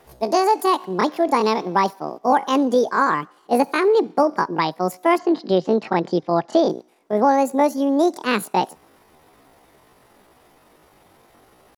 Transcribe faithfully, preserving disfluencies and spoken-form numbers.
The Desertec Microdynamic Rifle, or M D R, is a family of bullpup rifles first introduced in twenty fourteen, with one of its most unique aspects